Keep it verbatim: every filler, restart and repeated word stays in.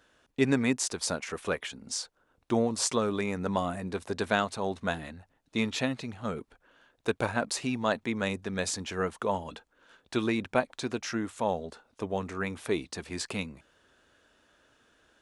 In the midst of such reflections, dawned slowly in the mind of the devout old man the enchanting hope that perhaps he might be made the messenger of God, to lead back to the true fold the wandering feet of his King.